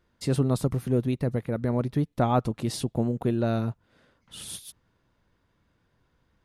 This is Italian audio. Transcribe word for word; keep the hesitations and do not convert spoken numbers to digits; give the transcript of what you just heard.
sia sul nostro profilo Twitter perché l'abbiamo ritwittato, che su comunque il